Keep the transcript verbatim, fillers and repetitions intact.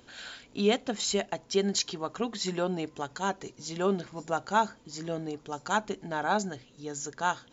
И это все оттеночки вокруг, зеленые плакаты, зеленых в облаках, зеленые плакаты на разных языках.